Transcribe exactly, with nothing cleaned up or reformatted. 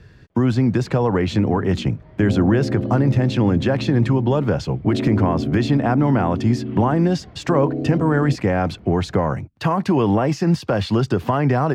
bruising, discoloration, or itching. There's a risk of unintentional injection into a blood vessel, which can cause vision abnormalities, blindness, stroke, temporary scabs, or scarring. Talk to a licensed specialist to find out